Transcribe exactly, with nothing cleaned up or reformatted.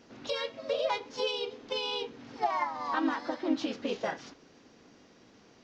Get me a cheese pizza! I'm not cooking cheese pizzas.